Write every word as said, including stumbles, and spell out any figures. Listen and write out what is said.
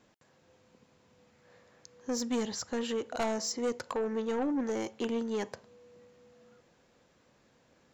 сбер скажи а светка у меня умная или нет